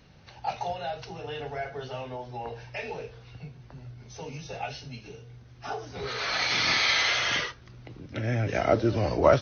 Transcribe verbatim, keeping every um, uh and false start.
I called out two Atlanta rappers. I don't know what's going on. Anyway, so you said I should be good. How is it? Man, yeah, I just want to watch